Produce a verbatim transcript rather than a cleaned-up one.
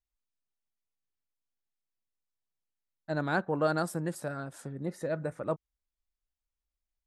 انا معاك والله، انا اصلا نفسي في نفسي ابدا في الاب